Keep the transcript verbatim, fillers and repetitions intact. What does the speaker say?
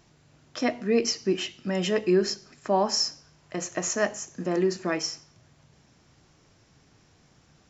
Cap rates, which measure yields, falls as asset values rise.